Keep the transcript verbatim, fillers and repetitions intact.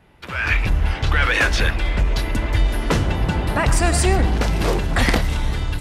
Back. Grab a headset. Back so soon?